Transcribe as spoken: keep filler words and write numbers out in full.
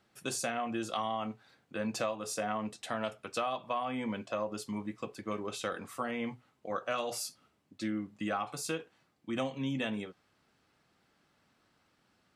If the sound is on, then tell the sound to turn up its volume and tell this movie clip to go to a certain frame, or else do the opposite. We don't need any of